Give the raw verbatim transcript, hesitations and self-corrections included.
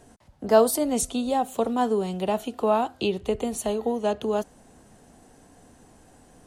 Gaussen eskila forma duen grafikoa irteten zaigu datu asko.